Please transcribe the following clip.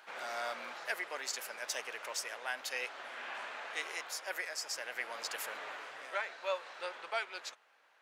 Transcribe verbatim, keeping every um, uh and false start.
Um, everybody's different. They'll take it across the Atlantic. It, it's every, as I said, everyone's different. Right. Well, the, the boat looks